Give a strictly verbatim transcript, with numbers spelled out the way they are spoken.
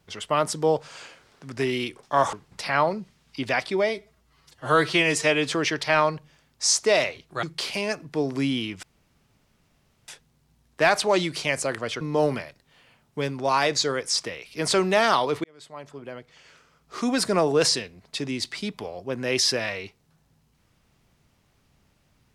is responsible. The our town, evacuate. A hurricane is headed towards your town, stay. Right. You can't believe. That's why you can't sacrifice your moment when lives are at stake. And so now, if we have a swine flu epidemic, who is going to listen to these people when they say,